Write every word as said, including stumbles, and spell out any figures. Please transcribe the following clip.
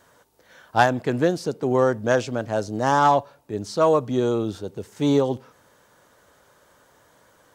I am convinced that the word measurement has now been so abused that the field